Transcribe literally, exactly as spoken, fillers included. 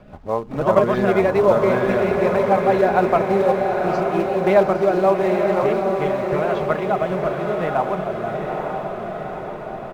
¿No, ¿No te parece significativo que, que, que Rijkaard vaya al partido y, y, y vea el partido al lado de, de la Unión? Que, que en la Superliga vaya un partido de la vuelta.